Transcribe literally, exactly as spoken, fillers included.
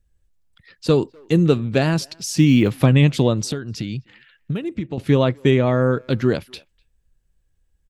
So in the vast sea of financial uncertainty, many people feel like they are adrift.